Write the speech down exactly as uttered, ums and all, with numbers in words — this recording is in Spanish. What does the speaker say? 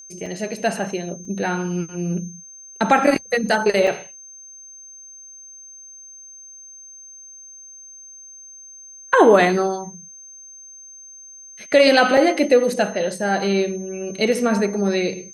Cristian? O sea, ¿qué estás haciendo? En plan, aparte de intentar leer. Ah, bueno. Claro, ¿y en la playa qué te gusta hacer? O sea, em, ¿eres más de como de